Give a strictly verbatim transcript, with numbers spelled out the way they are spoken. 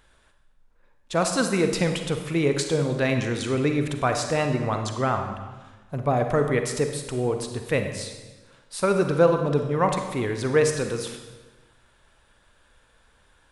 Just as the attempt to flee external danger is relieved by standing one's ground and by appropriate steps towards defense, so the development of neurotic fear is arrested as